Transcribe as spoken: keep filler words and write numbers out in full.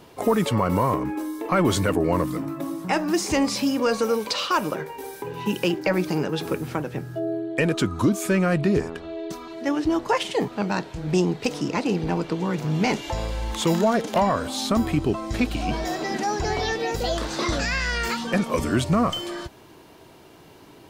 According to my mom, I was never one of them. Ever since he was a little toddler, he ate everything that was put in front of him. And it's a good thing I did. There was no question about being picky. I didn't even know what the word meant. So why are some people picky and others not?